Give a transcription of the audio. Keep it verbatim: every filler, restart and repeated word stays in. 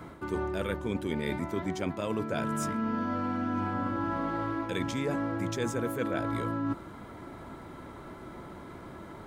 Al racconto inedito di Giampaolo Tarzi. Regia di Cesare Ferrario.